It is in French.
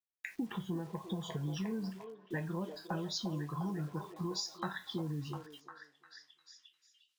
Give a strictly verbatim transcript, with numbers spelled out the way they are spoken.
Outre son importance religieuse, la grotte a aussi une grande importance archéologique.